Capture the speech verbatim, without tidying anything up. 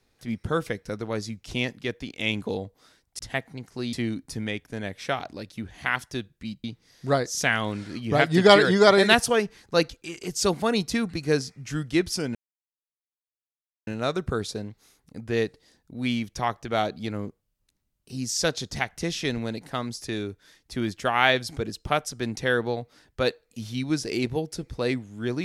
to be perfect. Otherwise, you can't get the angle technically to to make the next shot. Like, you have to be right sound. You right. have to you got you got and that's why like it, it's so funny too, because Drew Gibson, another person that we've talked about, you know, he's such a tactician when it comes to to his drives, but his putts have been terrible. But he was able to play really